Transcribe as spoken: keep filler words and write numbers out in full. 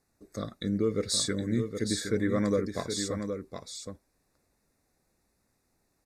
in due versioni, in due versioni che differivano dal, che differivano passo. dal passo.